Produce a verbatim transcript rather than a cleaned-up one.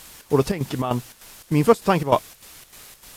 Och då tänker man, min första tanke var,